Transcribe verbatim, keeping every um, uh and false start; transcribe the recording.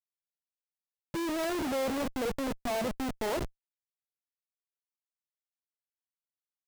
He held various local authority posts